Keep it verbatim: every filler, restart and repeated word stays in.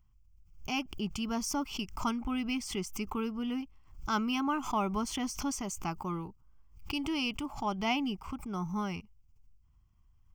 এক ইতিবাচক শিক্ষণ পৰিৱেশ সৃষ্টি কৰিবলৈ আমি আমাৰ সৰ্বশ্ৰেষ্ঠ চেষ্টা কৰোঁ, কিন্তু এইটো সদায় নিখুঁত নহয়।